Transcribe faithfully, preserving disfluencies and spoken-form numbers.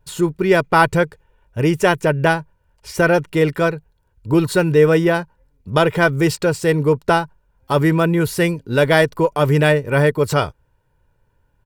सुप्रिया पाठक, ऋचा चड्डा, शरद केलकर, गुलसन देवैया, बरखा बिष्ट सेनगुप्ता, अभिमन्यु सिंह लगायतको अभिनय रहेको छ।